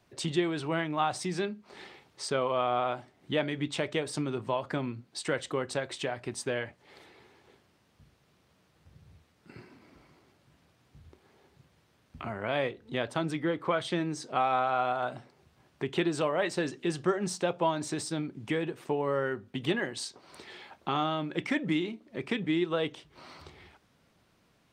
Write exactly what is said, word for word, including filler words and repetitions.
T J was wearing last season. So uh, yeah, maybe check out some of the Volcom stretch Gore-Tex jackets there. All right, yeah, tons of great questions. Uh, the kid is all right. Says, is Burton's step-on system good for beginners? Um, it could be. It could be like.